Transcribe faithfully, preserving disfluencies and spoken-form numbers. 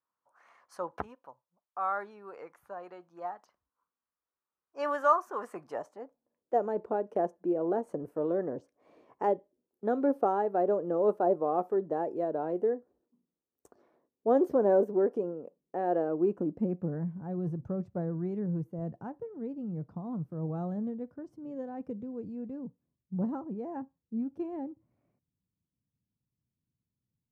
So people, are you excited yet? It was also suggested that my podcast be a lesson for learners. At number five, I don't know if I've offered that yet either. Once when I was working at a weekly paper, I was approached by a reader who said, I've been reading your column for a while and it occurs to me that I could do what you do. Well, yeah, you can.